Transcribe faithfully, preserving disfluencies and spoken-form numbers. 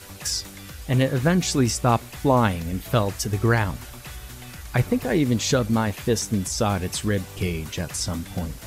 and it eventually stopped flying and fell to the ground. I think I even shoved my fist inside its rib cage at some point.